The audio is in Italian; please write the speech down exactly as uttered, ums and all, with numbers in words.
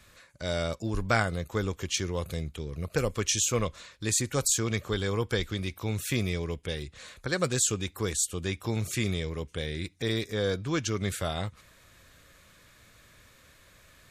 Uh, urbana, quello che ci ruota intorno, però poi ci sono le situazioni, quelle europee, quindi i confini europei. Parliamo adesso di questo, dei confini europei, e uh, due giorni fa